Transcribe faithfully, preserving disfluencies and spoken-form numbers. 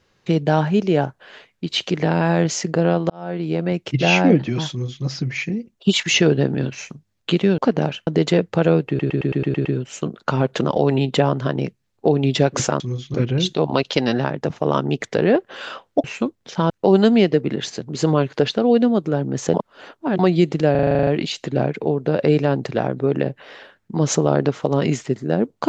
Şey dahil ya, içkiler, sigaralar, Giriş mi yemekler, ha, ödüyorsunuz? Nasıl bir şey? hiçbir şey ödemiyorsun. Giriyor, bu kadar. Sadece para ödüyorsun kartına, oynayacağın hani oynayacaksan Sunuzları. işte o makinelerde falan miktarı olsun. Sadece oynamayabilirsin. Bizim arkadaşlar oynamadılar mesela. Ama yediler, içtiler, orada eğlendiler, böyle masalarda falan izlediler.